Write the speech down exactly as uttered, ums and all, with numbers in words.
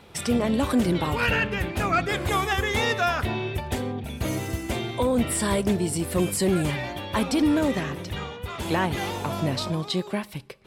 Das Ding ein Loch in den Bauch. Und zeigen, wie sie funktionieren. I didn't know that. Gleich auf National Geographic.